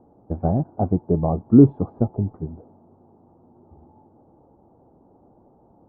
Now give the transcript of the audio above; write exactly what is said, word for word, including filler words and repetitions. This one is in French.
vert avec des bases bleues sur certaines plumes.